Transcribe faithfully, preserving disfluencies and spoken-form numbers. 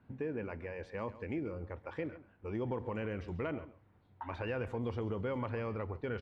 de la que se ha obtenido en Cartagena. Lo digo por poner en su plano. Más allá de fondos europeos, más allá de otras cuestiones.